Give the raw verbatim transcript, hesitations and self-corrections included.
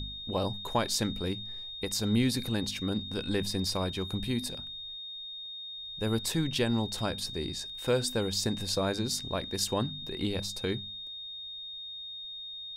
Well, quite simply, it's a musical instrument that lives inside your computer. There are two general types of these. First, there are synthesizers like this one, the E S two.